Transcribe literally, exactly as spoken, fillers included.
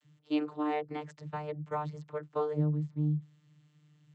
He inquired next if I had brought his portfolio with me.